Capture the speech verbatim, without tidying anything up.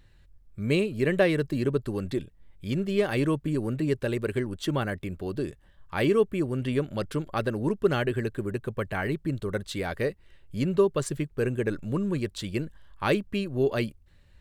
மே இரண்டாயிரத்து இருபத்து ஒன்றில் இந்திய ஐரோப்பிய ஒன்றியத் தலைவர்கள் உச்சிமாநாட்டின் போது, ஐரோப்பிய ஒன்றியம் மற்றும் அதன் உறுப்பு நாடுகளுக்கு விடுக்கப்பட்ட அழைப்பின் தொடர்ச்சியாக, இந்தோ பசிபிக் பெருங்கடல் முன்முயற்சியின் ஐபிஓஐ